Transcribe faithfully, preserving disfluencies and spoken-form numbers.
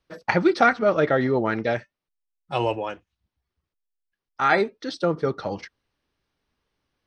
have we talked about, like, are you a wine guy? I love wine. I just don't feel cultured.